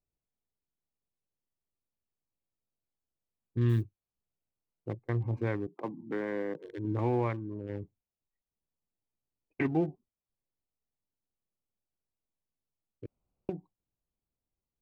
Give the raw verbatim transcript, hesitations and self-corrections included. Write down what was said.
امم مكانها ثابت. طب آه، اللي هو ال- البوب.